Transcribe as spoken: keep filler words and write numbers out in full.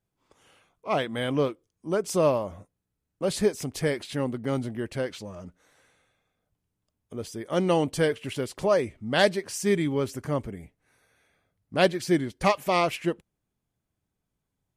All right, man. Look, let's uh, let's hit some text here on the Guns and Gear text line. Let's see. Unknown texter says, Clay, Magic City was the company. Magic City is top five strip